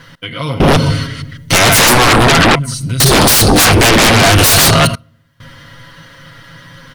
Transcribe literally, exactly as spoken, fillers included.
Like, oh, that's this.